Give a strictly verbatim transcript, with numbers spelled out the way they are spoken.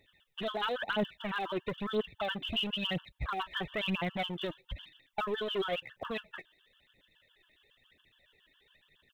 allowed us to have like this really spontaneous processing and then just a really like quick